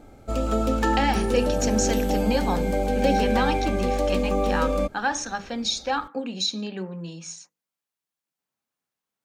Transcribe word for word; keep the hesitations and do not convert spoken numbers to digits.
Ah, tagi d tamsalt-nniḍen, d agama i k-id-yefkan akka, ɣas ɣef annect-a ur yecni lewnis.